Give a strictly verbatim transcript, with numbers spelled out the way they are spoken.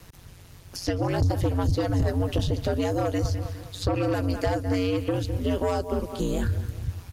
Según las afirmaciones de muchos historiadores, solo la mitad de ellos llegó a Turquía.